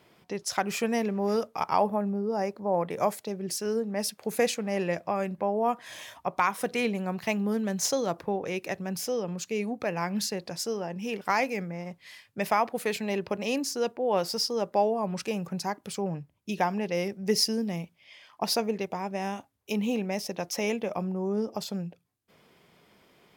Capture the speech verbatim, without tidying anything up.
det traditionelle måde at afholde møder, ikke, hvor det ofte vil sidde en masse professionelle og en borger, og bare fordeling omkring måden, man sidder på, ikke, at man sidder måske i ubalance, der sidder en hel række med, med fagprofessionelle på den ene side af bordet, så sidder borger og måske en kontaktperson i gamle dage ved siden af, og så vil det bare være en hel masse, der talte om noget, og sådan